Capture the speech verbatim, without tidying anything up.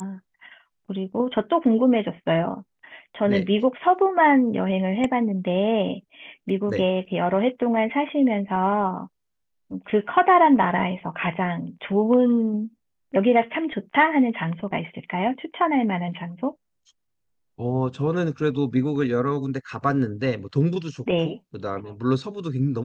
그리고 저 또 궁금해졌어요. 저는 네, 미국 서부만 여행을 해봤는데, 네. 미국에 그 여러 해 동안 사시면서 그 커다란 나라에서 가장 좋은, 여기가 참 좋다 하는 장소가 있을까요? 추천할 만한 장소? 어, 저는 그래도 미국을 여러 군데 가봤는데, 뭐, 동부도 좋고, 네, 그 다음에, 물론 서부도 굉장히